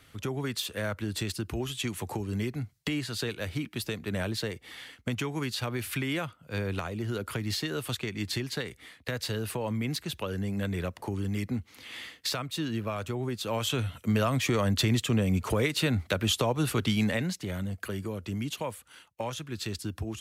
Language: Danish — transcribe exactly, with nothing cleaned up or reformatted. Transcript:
Djokovic er blevet testet positiv for covid nitten. Det i sig selv er helt bestemt en ærlig sag. Men Djokovic har ved flere øh, lejligheder kritiseret forskellige tiltag, der er taget for at mindske spredningen af netop covid nitten. Samtidig var Djokovic også medarrangør af en tennisturnering i Kroatien, der blev stoppet, fordi en anden stjerne, Grigor Dimitrov, også blev testet positiv